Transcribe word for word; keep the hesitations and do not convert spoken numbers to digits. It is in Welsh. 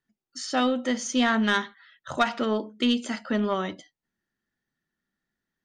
Pseudocyana chwedl di-tecwyn Lloyd.